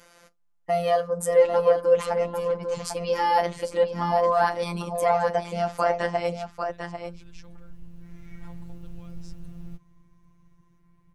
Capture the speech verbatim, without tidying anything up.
هي الموتزاريلا برضه والحاجات دي اللي بتمشي بيها الفكرة ان هو يعني انت عايزة تاكليها في وقتها، في وقتها.